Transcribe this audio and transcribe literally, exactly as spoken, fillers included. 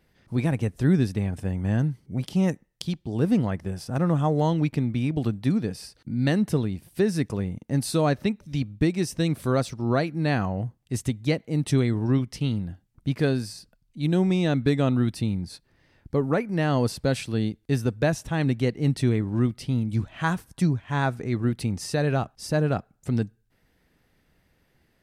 We got to get through this damn thing, man. We can't keep living like this. I don't know how long we can be able to do this mentally, physically. And so I think the biggest thing for us right now is to get into a routine, because you know me, I'm big on routines. But right now, especially, is the best time to get into a routine. You have to have a routine. Set it up. Set it up from the